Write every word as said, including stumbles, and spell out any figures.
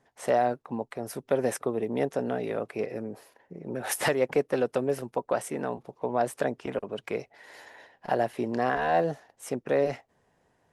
sea como que un súper descubrimiento, ¿no? Yo que em, me gustaría que te lo tomes un poco así, ¿no? Un poco más tranquilo, porque a la final siempre